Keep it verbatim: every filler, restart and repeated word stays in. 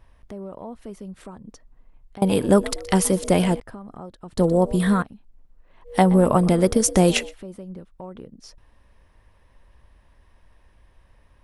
They were all facing front, and it looked as if they had come out of the wall behind, and were on the little stage facing the audience.